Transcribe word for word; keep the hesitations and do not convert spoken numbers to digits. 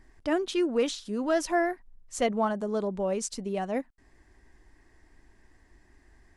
"Don't you wish you was her?" said one of the little boys to the other.